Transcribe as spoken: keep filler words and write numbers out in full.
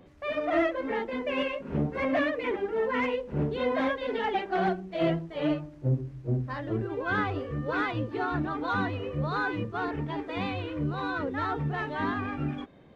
Al Uruguay, guay, yo no voy, voy porque temo naufragar.